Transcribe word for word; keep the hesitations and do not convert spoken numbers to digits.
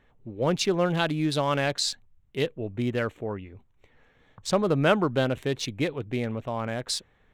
Once you learn how to use OnX, it will be there for you. Some of the member benefits you get with being with OnX: